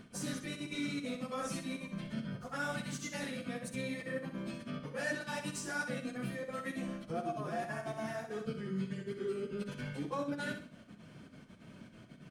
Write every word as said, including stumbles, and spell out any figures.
This is being bossy, a clown is shedding a tear, a red light is starting in a fury. Oh, hallelujah. Woman.